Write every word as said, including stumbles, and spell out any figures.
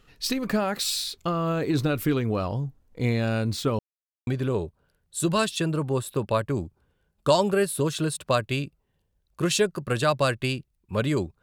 Stephen Cox uh, is not feeling well, and so తొమ్మిదిలో సుభాష్ చంద్రబోస్తో పాటు Congress, socialist party, Krushak ప్రజా party మరియు